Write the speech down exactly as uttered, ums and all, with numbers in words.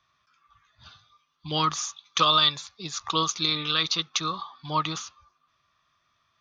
Modus tollens is closely related to modus